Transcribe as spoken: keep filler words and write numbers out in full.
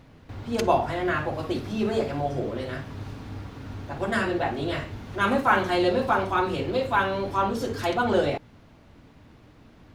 พี่จะบอกให้นาปกติพี่ไม่อยากจะโมโหเลยนะแต่เพราะนาเป็นแบบนี้ไงนาไม่ฟังใครเลยไม่ฟังความเห็นไม่ฟังความรู้สึกใครบ้างเลย